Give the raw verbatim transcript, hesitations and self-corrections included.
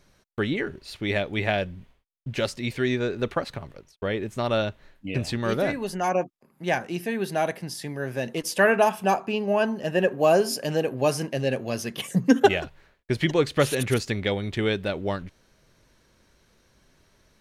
for years. We had we had just E three, the, the press conference, right? It's not a yeah. consumer E three event. Was not a yeah. E three was not a consumer event. It started off not being one, and then it was, and then it wasn't, and then it was again. Yeah, because people expressed interest in going to it that weren't